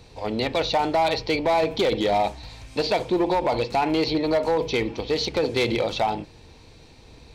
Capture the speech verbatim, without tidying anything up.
पहुंचने पर शानदार इस्तकबाल किया गया। दस अक्टूबर को पाकिस्तान ने श्रीलंका को छह विकेटों से शिकस्त दे दी और शान